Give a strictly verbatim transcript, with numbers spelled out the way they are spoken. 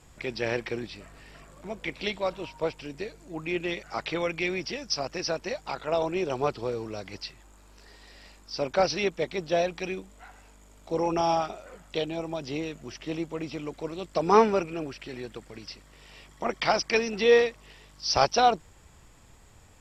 કે જાહેર કર્યું છે એમાં કેટલીક વાતો સ્પષ્ટ રીતે ઉડીને આંખે વળગે એવી છે, સાથે સાથે આંકડાઓની રમત હોય એવું લાગે છે. સરકારશ્રીએ પેકેજ જાહેર કર્યું, કોરોના ટેન્યુઅરમાં જે મુશ્કેલી પડી છે લોકોને, તો તમામ વર્ગને મુશ્કેલીઓ તો પડી છે, પણ ખાસ કરીને જે સાચા